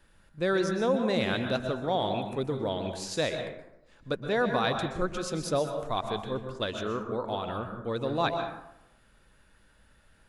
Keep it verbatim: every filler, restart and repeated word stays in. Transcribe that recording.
There is no man doth a wrong for the wrong's sake, but thereby to purchase himself profit or pleasure or honor or the like.